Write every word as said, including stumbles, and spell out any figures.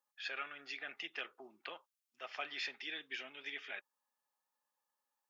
s'erano ingigantite al punto da fargli sentire il bisogno di riflettere.